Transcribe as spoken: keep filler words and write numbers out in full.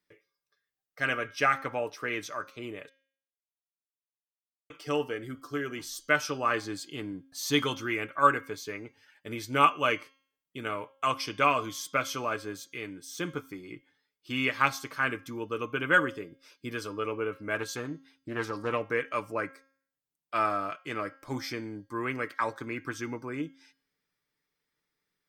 kind of a jack of all trades arcanist. Kilvin, who clearly specializes in sigildry and artificing, and he's not like, you know, Alk-Shadal, who specializes in sympathy. He has to kind of do a little bit of everything. He does a little bit of medicine. He does a little bit of like, uh, you know, like potion brewing, like alchemy, presumably.